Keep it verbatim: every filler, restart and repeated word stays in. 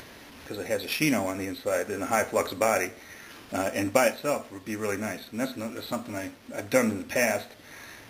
because it has a Shino on the inside and a high flux body, uh, and by itself would be really nice. And that's, not, that's something I, I've done in the past.